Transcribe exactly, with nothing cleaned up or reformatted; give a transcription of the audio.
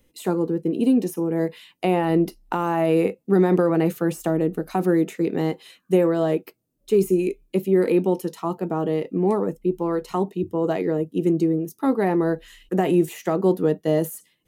struggled with an eating disorder. And I remember when I first started recovery treatment, they were like, J C, if you're able to talk about it more with people or tell people that you're like even doing this program or that you've struggled with this,